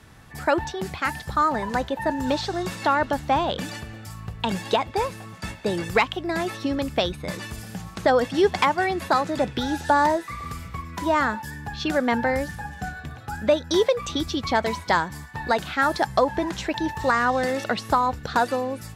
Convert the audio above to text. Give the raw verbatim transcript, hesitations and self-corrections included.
Protein-packed pollen like it's a Michelin star buffet. And get this? They recognize human faces. So if you've ever insulted a bee's buzz, yeah, she remembers. They even teach each other stuff, like how to open tricky flowers or solve puzzles.